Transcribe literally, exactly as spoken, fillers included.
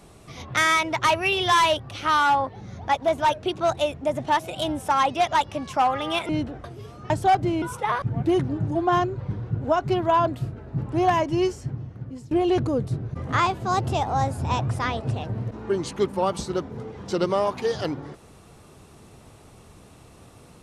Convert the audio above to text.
And I really like how, like, there's like people, there's a person inside it, like controlling it. I saw the big woman walking around like this. It's really good. I thought it was exciting. Brings good vibes to the to the market and